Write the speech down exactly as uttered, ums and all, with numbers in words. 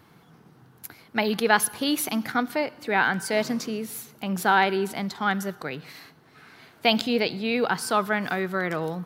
May you give us peace and comfort through our uncertainties, anxieties, and times of grief. Thank you that you are sovereign over it all.